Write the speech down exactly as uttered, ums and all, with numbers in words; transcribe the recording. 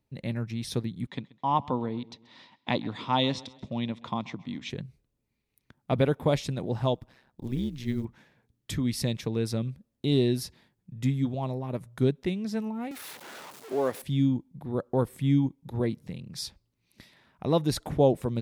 energy so that you can operate at your highest point of contribution. A better question that will help lead you to essentialism is, do you want a lot of good things in life or a few gr- or a few great things? I love this quote from